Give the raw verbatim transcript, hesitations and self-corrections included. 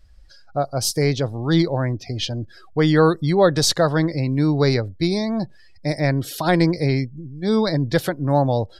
a, a stage of reorientation where you're you are discovering a new way of being and, and finding a new and different normal